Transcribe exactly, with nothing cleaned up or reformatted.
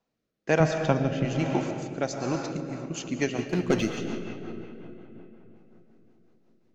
Teraz w czarnoksiężników, w krasnoludki i wróżki wierzą tylko dzieci.